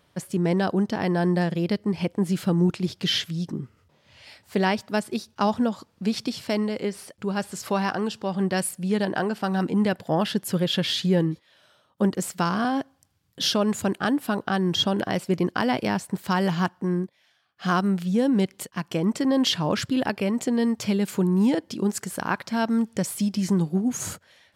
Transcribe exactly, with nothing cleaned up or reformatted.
dass die Männer untereinander redeten, hätten sie vermutlich geschwiegen. Vielleicht, was ich auch noch wichtig fände, ist, du hast es vorher angesprochen, dass wir dann angefangen haben, in der Branche zu recherchieren. Und es war schon von Anfang an, schon als wir den allerersten Fall hatten, haben wir mit Agentinnen, Schauspielagentinnen telefoniert, die uns gesagt haben, dass sie diesen Ruf